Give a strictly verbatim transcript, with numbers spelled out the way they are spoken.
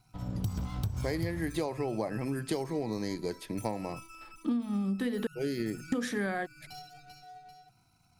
白天是教授，晚上是教授的那个情况吗？嗯，对对对，所以就是